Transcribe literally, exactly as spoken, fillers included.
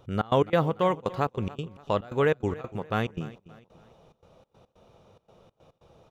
নাৱৰীয়াহঁতৰ কথা শুনি সদাগৰে বুঢ়াক মতাই নি